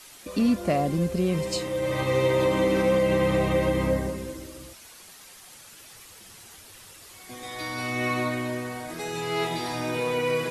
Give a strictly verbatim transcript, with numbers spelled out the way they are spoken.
И Теа Дмитриевич.